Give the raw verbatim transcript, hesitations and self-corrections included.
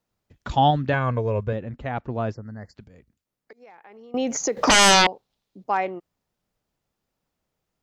calm down a little bit and capitalize on the next debate. Yeah, and he needs to call Biden